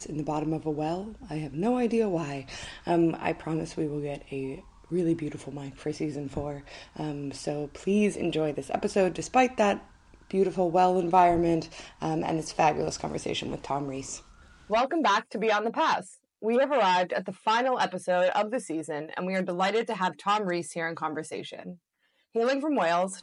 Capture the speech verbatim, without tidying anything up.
in the bottom of a well. I have no idea why. Um, I promise we will get a really beautiful mic for season four. Um, so please enjoy this episode despite that beautiful well environment um, and this fabulous conversation with Tom Rees. Welcome back to Beyond the Pass. We have arrived at the final episode of the season, and we are delighted to have Tom Rees here in conversation. Hailing from Wales,